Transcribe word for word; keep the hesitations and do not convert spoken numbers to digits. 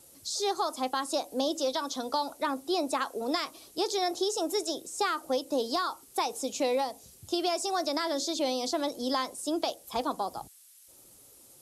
事后才发现没结账成功，让店家无奈，也只能提醒自己下回得要再次确认。T V B S 新闻简大城施学员严胜文宜兰新北采访报道。